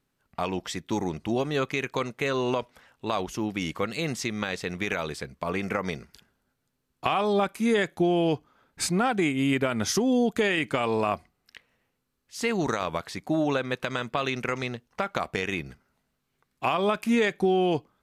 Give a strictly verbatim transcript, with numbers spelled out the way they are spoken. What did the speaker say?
Aluksi Turun tuomiokirkon kello lausuu viikon ensimmäisen virallisen palindromin. Alla kiekuu Snadi-Iidan suukeikalla. Seuraavaksi kuulemme tämän palindromin takaperin. Alla kiekuu